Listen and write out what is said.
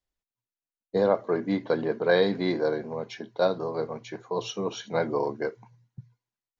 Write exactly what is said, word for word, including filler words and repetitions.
Era proibito agli ebrei vivere in una città dove non ci fossero sinagoghe.